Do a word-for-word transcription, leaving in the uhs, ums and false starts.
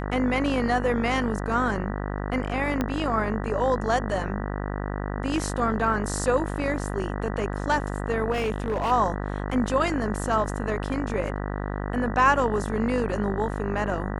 and many another man was gone, and Arinbjorn the old led them. These stormed on so fiercely that they cleft their way through all, and joined themselves to their kindred, and the battle was renewed in the Wolfing Meadow.